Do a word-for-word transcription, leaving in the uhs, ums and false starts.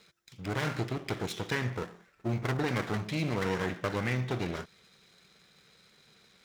Durante tutto questo tempo, un problema continuo era il pagamento della